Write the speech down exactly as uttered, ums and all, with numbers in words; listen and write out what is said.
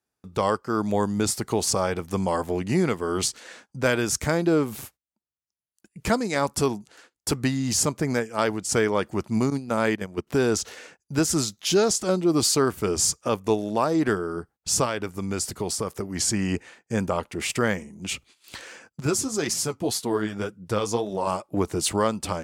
darker, more mystical side of the Marvel universe that is kind of coming out to to be something that I would say, like with Moon Knight and with this, this is just under the surface of the lighter side of the mystical stuff that we see in Doctor Strange. This is a simple story that does a lot with its runtime.